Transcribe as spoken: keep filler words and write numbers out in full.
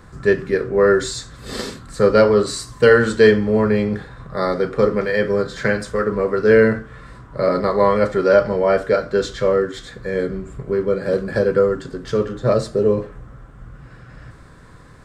did get worse. So that was Thursday morning. Uh, they put him in an ambulance, transferred him over there. Uh, not long after that, my wife got discharged, and we went ahead and headed over to the Children's Hospital.